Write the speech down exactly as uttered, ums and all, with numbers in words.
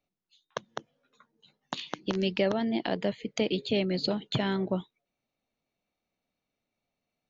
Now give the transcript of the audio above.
imigabane adafite icyemezo cyangwa